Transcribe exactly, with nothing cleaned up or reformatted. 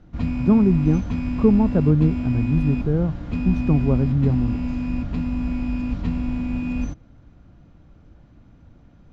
Dans les liens, comment t'abonner à ma newsletter où je t'envoie régulièrement.